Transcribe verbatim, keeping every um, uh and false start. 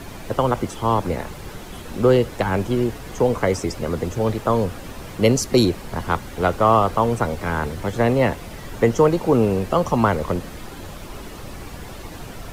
และต้องรับผิดชอบเนี่ยด้วยการที่ช่วงไครซิสเนี่ยมันเป็นช่วงที่ต้องเน้นสปีดนะครับแล้วก็ต้องสั่งการเพราะฉะนั้นเนี่ยเป็นช่วงที่คุณต้องคอมมานด์กับคน